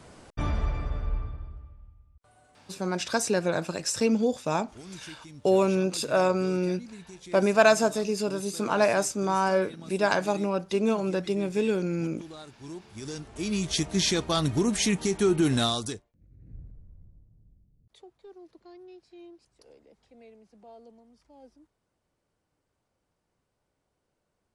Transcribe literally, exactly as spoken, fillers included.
Weil mein Stresslevel einfach extrem hoch war. Und ähm, bei mir war das tatsächlich so, dass ich zum allerersten Mal wieder einfach nur Dinge um der Dinge willen. Çok yorulduk anneciğim. Öyle kemerimizi bağlamamız lazım.